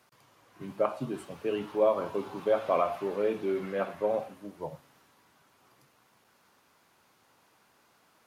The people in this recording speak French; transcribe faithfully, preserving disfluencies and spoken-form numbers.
Une partie de son territoire est recouvert par la forêt de Mervan-Vouvant.